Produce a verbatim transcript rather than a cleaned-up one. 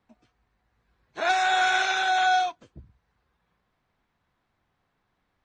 Help!